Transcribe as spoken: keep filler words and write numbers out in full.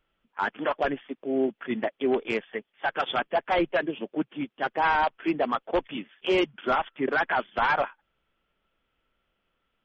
hatingakwanisi kuprinda iwo ese. Saka zvatakaita ndezvokuti takaprinda macopies edraft rakazara